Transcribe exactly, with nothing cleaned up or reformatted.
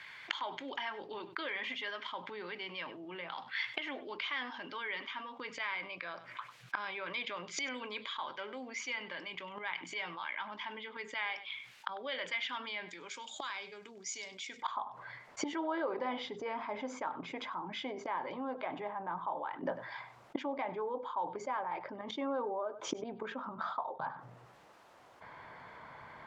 跑步，哎，我我个人是觉得跑步有一点点无聊，但是我看很多人他们会在那个啊、呃、有那种记录你跑的路线的那种软件嘛，然后他们就会在啊、呃、为了在上面比如说画一个路线去跑。其实我有一段时间还是想去尝试一下的，因为感觉还蛮好玩的，但是我感觉我跑不下来，可能是因为我体力不是很好吧。